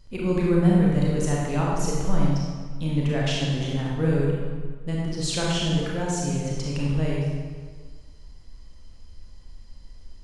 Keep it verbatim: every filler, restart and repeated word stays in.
It will be remembered that it was at the opposite point, in the direction of the Genappe Road, that the destruction of the Cuirassiers had taken place.